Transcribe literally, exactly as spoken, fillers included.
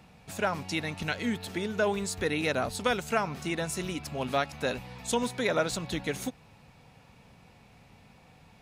framtiden kunna utbilda och inspirera såväl framtidens elitmålvakter som spelare som tycker fotboll